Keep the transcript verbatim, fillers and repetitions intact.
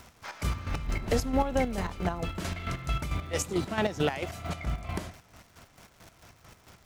It's more than that now. The steel fan is live.